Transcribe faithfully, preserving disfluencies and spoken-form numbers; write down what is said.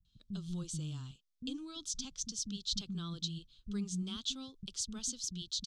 of Voice A I. InWorld's text-to-speech technology brings natural, expressive speech